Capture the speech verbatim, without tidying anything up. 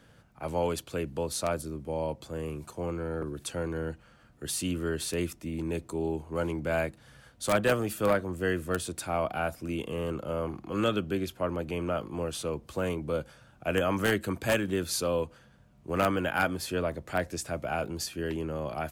I've always played both sides of the ball, playing corner, returner, receiver, safety, nickel, running back. So I definitely feel like I'm a very versatile athlete. And um, another biggest part of my game, not more so playing, but I, I'm very competitive. So when I'm in an atmosphere, like a practice type of atmosphere, you know, I